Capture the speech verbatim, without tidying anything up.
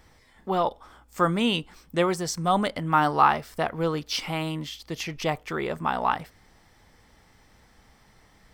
Well, for me, there was this moment in my life that really changed the trajectory of my life.